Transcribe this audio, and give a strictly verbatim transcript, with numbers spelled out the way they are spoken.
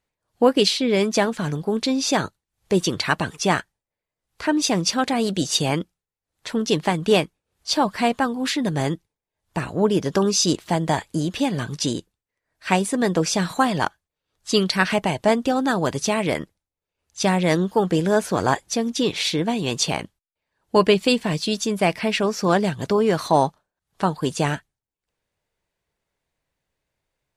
我给世人讲法轮功真相，被警察绑架，他们想敲诈一笔钱，冲进饭店，撬开办公室的门，把屋里的东西翻得一片狼藉，孩子们都吓坏了，警察还百般刁难我的家人，家人共被勒索了将近十万元钱。我被非法拘禁在看守所两个多月后放回家。